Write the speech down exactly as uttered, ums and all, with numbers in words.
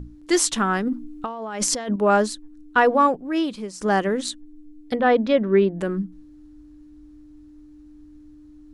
This time, all I said was, "I won't read his letters," and I did read them.